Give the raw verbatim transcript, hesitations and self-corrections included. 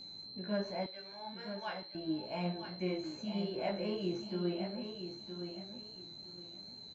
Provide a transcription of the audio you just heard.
because at the moment what the M the C M A is doing